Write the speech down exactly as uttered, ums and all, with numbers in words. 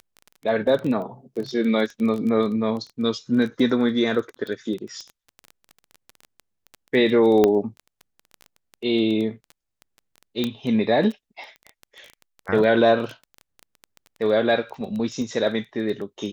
La verdad no, entonces no, es, no, no, no, no, no entiendo muy bien a lo que te refieres, pero eh, en general te Ah, voy a hablar, te voy a hablar como muy sinceramente de lo que